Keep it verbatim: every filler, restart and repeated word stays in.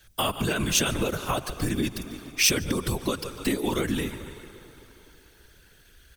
आपल्या मिशांवर हात फिरवीत शड्डू ठोकत ते ओरडले,